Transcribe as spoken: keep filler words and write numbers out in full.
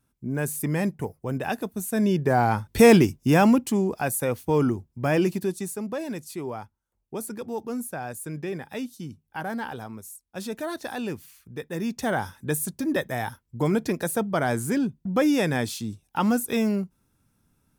Nascimento, wanda aka fi sani da Pele, ya mutu a Sao Paulo bayan likitoci sun bayyana cewa wasu gaɓoɓinsa sun daina aiki a ranar Alhamis. A shekara ta alif da ɗari tara da sittin da ɗaya, gwamnatin ƙasar Brazil bayyana shi a matsayin